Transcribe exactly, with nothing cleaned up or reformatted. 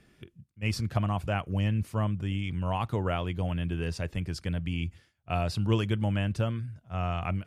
Mason coming off that win from the Morocco rally going into this, I think is going to be uh, some really good momentum. Uh, I'm